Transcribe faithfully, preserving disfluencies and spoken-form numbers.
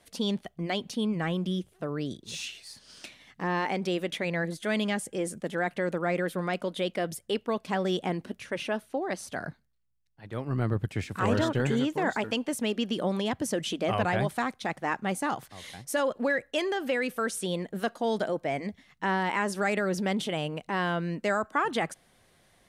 fifteenth, nineteen ninety-three. Jeez. Uh, and David Traynor, who's joining us, is the director. The writers were Michael Jacobs, April Kelly, and Patricia Forrester. I don't remember Patricia Forrester. I don't either. Forrester. I think this may be the only episode she did, oh, okay. but I will fact check that myself. Okay. So we're in the very first scene, the cold open. Uh, as Ryder was mentioning, um, there are projects